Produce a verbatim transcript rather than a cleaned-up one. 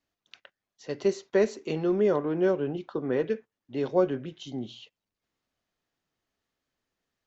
Cette espèce est nommée en l'honneur de Nicomède, des rois de Bithynie.